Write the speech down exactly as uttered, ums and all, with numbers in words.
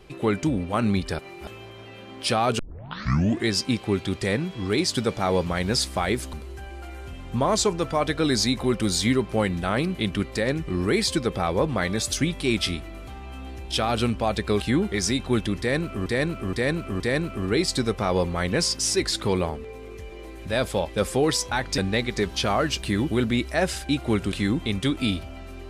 equal to one meter. Charge U is equal to ten raised to the power minus five. Mass of the particle is equal to zero point nine into ten raised to the power minus three kilograms. Charge on particle Q is equal to ten, ten, ten, ten raised to the power minus six coulomb. Therefore, the force acting on a negative charge Q will be F equal to Q into E.